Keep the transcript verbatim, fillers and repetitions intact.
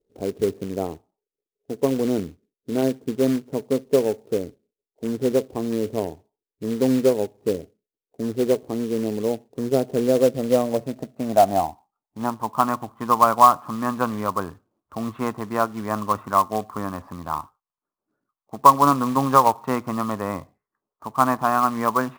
발표했습니다. 국방부는 이날 기존 적극적 억제, 공세적 방위에서 능동적 억제, 공세적 방위 개념으로 군사 전략을 변경한 것이 특징이라며 이는 북한의 국지도발과 전면전 위협을 동시에 대비하기 위한 것이라고 부연했습니다. 국방부는 능동적 억제의 개념에 대해 북한의 다양한 위협을